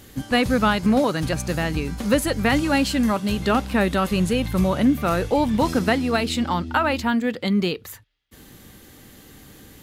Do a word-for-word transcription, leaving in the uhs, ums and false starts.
They provide more than just a value. Visit valuation rodney dot co dot n z for more info or book a valuation on oh eight hundred in depth.